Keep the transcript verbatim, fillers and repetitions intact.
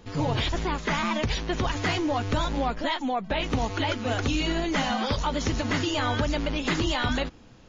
Core, a south sider, that's why I say more, dump more, clap more, bass more, flavor. You know, all the shit that we on, when a minute hit me on, maybe